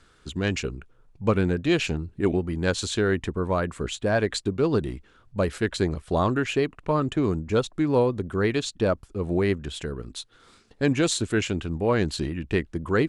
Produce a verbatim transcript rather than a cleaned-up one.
as mentioned, but in addition, it will be necessary to provide for static stability by fixing a flounder-shaped pontoon just below the greatest depth of wave disturbance, and just sufficient in buoyancy to take the great